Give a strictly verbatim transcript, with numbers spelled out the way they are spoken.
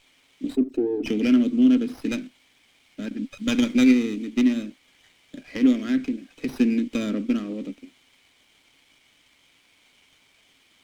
المفروض شغلانه مضمونه، بس لا، بعد بعد ما تلاقي ان الدنيا حلوه معاك هتحس ان انت ربنا عوضك يعني.